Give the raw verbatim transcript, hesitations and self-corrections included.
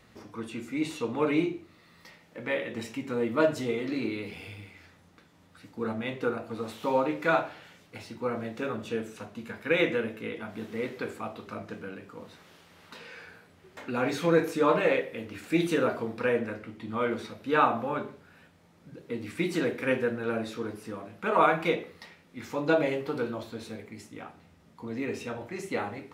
fu crocifisso, morì, e beh, è descritto dai Vangeli, sicuramente è una cosa storica e sicuramente non c'è fatica a credere che abbia detto e fatto tante belle cose. La risurrezione è difficile da comprendere, tutti noi lo sappiamo, è difficile credere nella risurrezione, però anche il fondamento del nostro essere cristiani. Come dire, siamo cristiani